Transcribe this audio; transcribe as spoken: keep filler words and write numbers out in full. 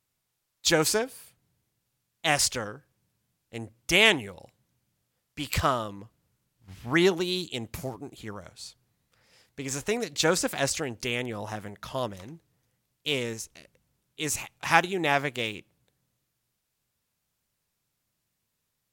Joseph, Esther, and Daniel become really important heroes. Because the thing that Joseph, Esther, and Daniel have in common is, is how do you navigate